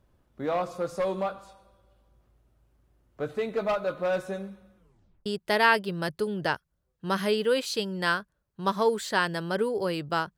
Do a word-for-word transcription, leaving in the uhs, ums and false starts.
We ask for so much, but think about the person. ꯆꯍꯤ ꯇꯔꯥꯒꯤ ꯃꯇꯨꯡꯗ ꯃꯍꯩꯔꯣꯏꯁꯤꯡꯅ ꯃꯍꯧꯁꯥꯅ ꯃꯔꯨꯑꯣꯏꯕ